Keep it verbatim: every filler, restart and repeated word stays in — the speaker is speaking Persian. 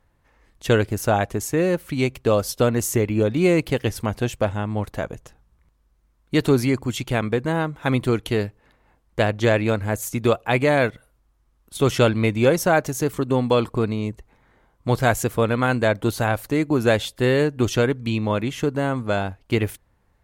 چرا که ساعت صفر یک داستان سریالیه که قسمتاش به هم مرتبط. یه توضیح کوچیکم بدم، همینطور که در جریان هستید و اگر سوشال مدیای ساعت صفر رو دنبال کنید، متاسفانه من در دو سه هفته گذشته دچار بیماری شدم و گرفت